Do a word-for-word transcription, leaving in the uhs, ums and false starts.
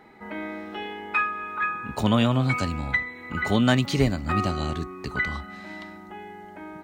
この世の中にもこんなに綺麗な涙があるってことは